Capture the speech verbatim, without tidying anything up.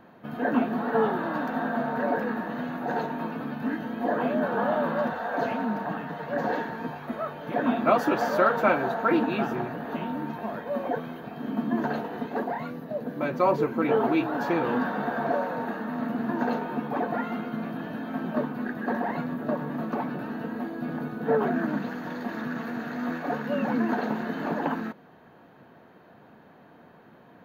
And also, start time is pretty easy. But it's also pretty weak, too.